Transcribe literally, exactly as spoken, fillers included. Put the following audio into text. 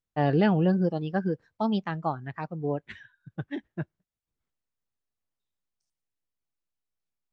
แต่เรื่องของเรื่องคือตอนนี้ก็คือต้องมีตังค์ก่อนนะคะคุณโบ๊ท